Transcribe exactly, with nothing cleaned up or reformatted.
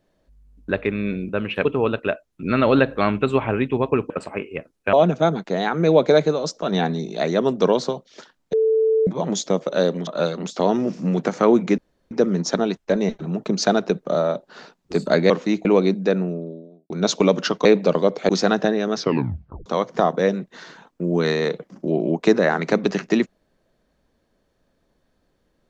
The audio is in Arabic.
لكن ده مش هيفوت واقول لك لا، ان انا اقول لك انا ممتاز وحريت وباكل الكل صحيح يعني. اه انا فاهمك يا عم، هو كده كده اصلا يعني ايام الدراسه بيبقى مستف... آه، مس- آه، مستواه م- متفاوت جدا من سنه للتانيه. يعني ممكن سنه تبقى تبقى جايب فيه حلوه جدا و... والناس كلها بتشكر فيه بدرجات حلوه، وسنه تانيه مثلا مستواك تعبان و... و... وكده يعني كانت بتختلف